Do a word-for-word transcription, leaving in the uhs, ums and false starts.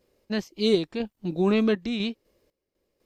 minus एक गुणे में डी